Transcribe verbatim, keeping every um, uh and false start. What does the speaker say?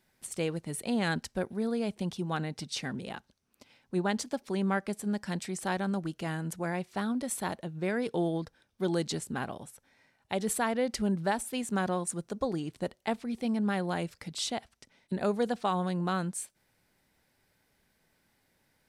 stay with his aunt, but really I think he wanted to cheer me up. We went to the flea markets in the countryside on the weekends where I found a set of very old religious medals. I decided to invest these medals with the belief that everything in my life could shift. And over the following months,